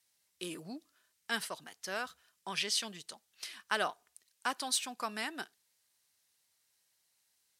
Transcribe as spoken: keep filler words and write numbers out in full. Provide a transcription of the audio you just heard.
et ou un formateur en gestion du temps. Alors, attention quand même,